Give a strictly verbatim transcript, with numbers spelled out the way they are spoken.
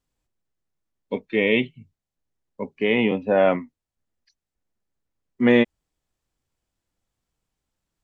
Ok, ok, o sea, me,